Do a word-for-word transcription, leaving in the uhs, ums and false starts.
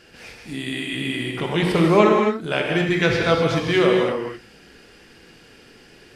Y como hizo el gol, la crítica será positiva.